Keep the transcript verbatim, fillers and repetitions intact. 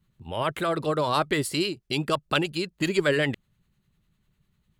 మాట్లాడుకోవడం ఆపేసి ఇంక పనికి తిరిగి వెళ్ళండి!